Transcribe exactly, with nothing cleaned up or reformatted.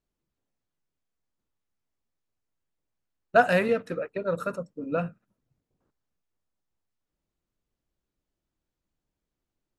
لا، هي بتبقى كده الخطط كلها.